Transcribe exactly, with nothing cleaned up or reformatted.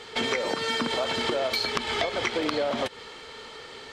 But uh, look at the uh,